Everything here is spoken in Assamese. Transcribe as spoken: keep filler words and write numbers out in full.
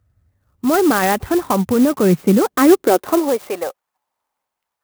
মই মাৰাথন সম্পূৰ্ণ কৰিছিলোঁ আৰু প্ৰথম হৈছিলোঁ।